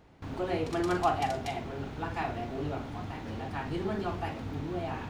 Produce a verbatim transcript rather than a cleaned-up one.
ก็เลยมันมันอ่อนแออ่อนแอมันร่างกายอ่อนแอกูเลยแบบขอแต่งเลยละกันที่มันยอมแต่งกับกูด้วยอ่ะ